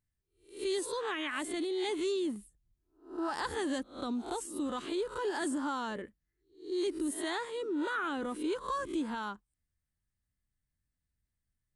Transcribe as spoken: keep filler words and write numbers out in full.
في صنع عسل لذيذ، وأخذت تمتص رحيق الأزهار لتساهم مع رفيقاتها.